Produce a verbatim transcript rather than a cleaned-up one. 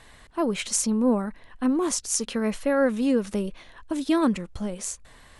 I wish to see more. I must secure a fairer view of the, of yonder place.